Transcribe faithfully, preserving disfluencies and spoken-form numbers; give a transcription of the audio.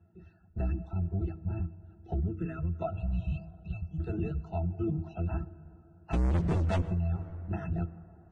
แต่เป็นความรู้อย่างมากผมพูดไปแล้วว่าก่อนหน้านี้เราพูดกันเรื่องของกลุ่มคอลัสอันนี้เป็นไปแล้วนานแล้ว